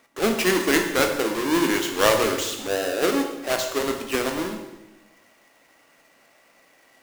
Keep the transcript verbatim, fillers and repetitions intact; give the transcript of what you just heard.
Don't you think that balloon is rather small? Asked one of the gentlemen.